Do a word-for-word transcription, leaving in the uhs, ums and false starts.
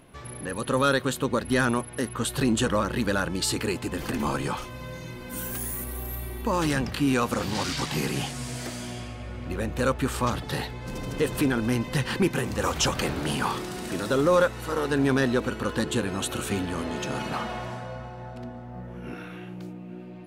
Devo trovare questo guardiano e costringerlo a rivelarmi i segreti del Grimorio. Poi anch'io avrò nuovi poteri. Diventerò più forte e finalmente mi prenderò ciò che è mio. Fino ad allora farò del mio meglio per proteggere nostro figlio ogni giorno.